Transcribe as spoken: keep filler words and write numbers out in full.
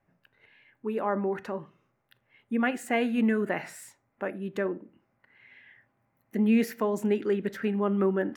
We are mortal. You might say you know this, but you don't. The news falls neatly between one moment